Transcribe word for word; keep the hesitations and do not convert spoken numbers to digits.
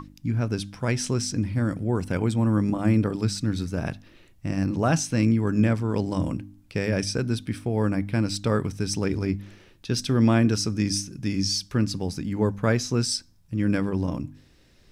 You have this priceless inherent worth. I always want to remind our listeners of that. And last thing, you are never alone. Okay, I said this before, and I kind of start with this lately, just to remind us of these, these principles, that you are priceless and you're never alone.